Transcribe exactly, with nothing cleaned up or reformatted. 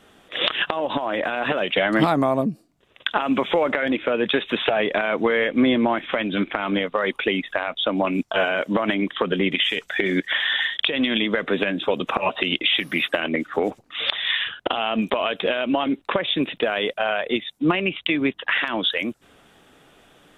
Oh, hi. Uh, hello, Jeremy. Hi, Marlon. Um, before I go any further, just to say, uh, we're, me and my friends and family are very pleased to have someone uh, running for the leadership who genuinely represents what the party should be standing for. Um, but uh, my question today uh, is mainly to do with housing.